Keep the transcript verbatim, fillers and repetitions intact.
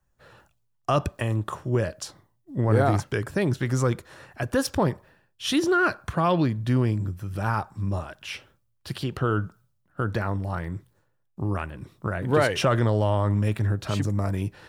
up and quit one yeah. of these big things, because like at this point, she's not probably doing that much to keep her, her downline running, right? Right. Just chugging along, making her tons she, of money.